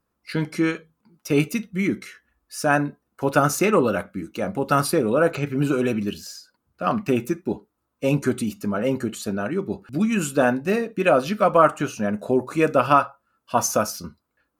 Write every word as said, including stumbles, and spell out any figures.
Çünkü tehdit büyük. Sen potansiyel olarak büyük. Yani potansiyel olarak hepimiz ölebiliriz. Tamam, tehdit bu. En kötü ihtimal, en kötü senaryo bu. Bu yüzden de birazcık abartıyorsun. Yani korkuya daha hassassın.